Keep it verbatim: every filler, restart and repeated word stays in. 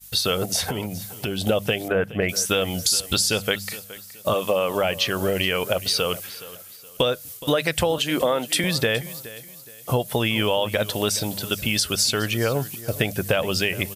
episodes. I mean, there's nothing that makes them specific of a Rideshare Rodeo episode. But like I told you on Tuesday, hopefully you all got to listen to the piece with Sergio. I think that that was a